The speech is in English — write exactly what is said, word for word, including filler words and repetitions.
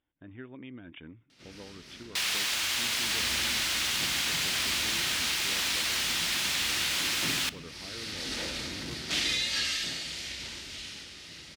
And here let me mention, although the two are quite distinctly different, whether high or low,